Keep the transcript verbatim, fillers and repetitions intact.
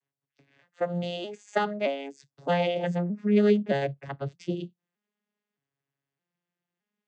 For me, some days, play is a really good cup of tea.